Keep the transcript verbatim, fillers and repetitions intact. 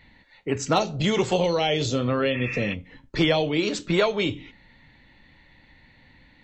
It's not beautiful horizon or anything. Piauí is Piauí.